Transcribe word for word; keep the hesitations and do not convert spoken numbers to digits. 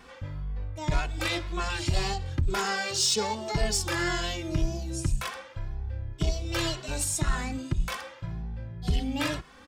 God make my head, my shoulders, my knees. He made the sun. He made